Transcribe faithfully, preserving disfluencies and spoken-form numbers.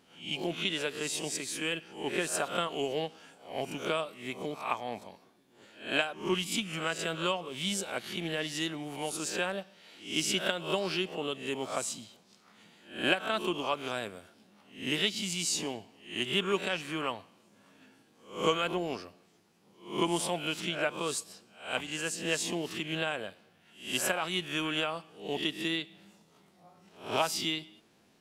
y compris des agressions sexuelles auxquelles certains auront en tout cas des comptes à rendre. La politique du maintien de l'ordre vise à criminaliser le mouvement social et c'est un danger pour notre démocratie. L'atteinte au droit de grève, les réquisitions, les déblocages violents, comme à Donge, comme au centre de tri de la Poste, avec des assignations au tribunal, les salariés de Veolia ont été graciés,